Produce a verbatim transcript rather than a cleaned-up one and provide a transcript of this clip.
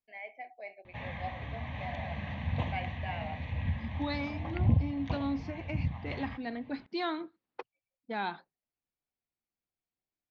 Nada, echa el cuento que quedó así como que faltaba. Bueno, entonces este, la fulana en cuestión, ya,